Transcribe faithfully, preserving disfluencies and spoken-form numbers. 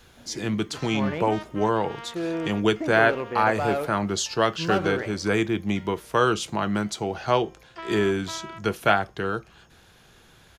in between both worlds. And with that, I have found a structure that has aided me. But first, my mental health is the factor.